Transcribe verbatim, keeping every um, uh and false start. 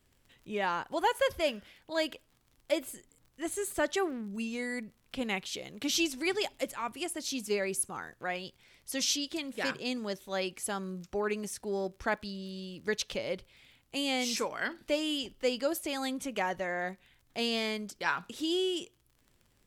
Yeah. Well, that's the thing. Like, it's this is such a weird connection because she's really it's obvious that she's very smart, right? So she can fit yeah. in with like some boarding school preppy rich kid, and sure they they go sailing together, and yeah he